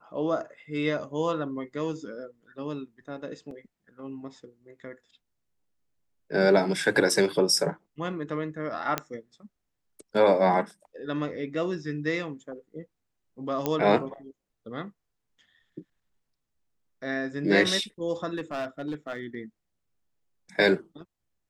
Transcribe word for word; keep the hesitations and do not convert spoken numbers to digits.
هو هي هو لما اتجوز آه، اللي هو البتاع ده اسمه ايه، اللي هو الممثل المين كاركتر. آه لا مش فاكر اسامي خالص الصراحه. المهم طب انت عارفه يعني صح؟ اه اه عارف. لما اتجوز زندية ومش عارف ايه، وبقى هو اه الامبراطور. تمام. آه زندية ماشي. ماتت وهو خلف ع- خلف عيلين. حلو.